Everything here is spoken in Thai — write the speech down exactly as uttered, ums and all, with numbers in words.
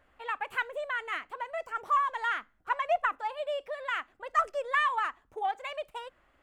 ไอ้หลับไปทำที่มันน่ะทำไมไม่ทำพ่อมันล่ะทำไมไม่ปรับตัวเองให้ดีขึ้นล่ะไม่ต้องกินเหล้าอ่ะผัวจะได้ไม่ทิ้ง